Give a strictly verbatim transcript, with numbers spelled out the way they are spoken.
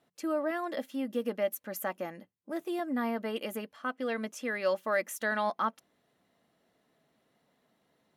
To around a few gigabits per second, lithium niobate is a popular material for external opt-